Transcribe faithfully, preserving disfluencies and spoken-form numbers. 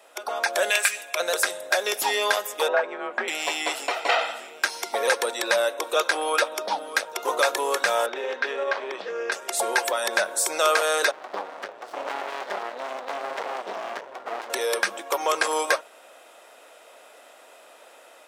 Energy, energy, anything you want, girl, I give you free. Get your body like Coca-Cola, Coca-Cola, lady. So fine like Cinderella. Yeah, would you come on over?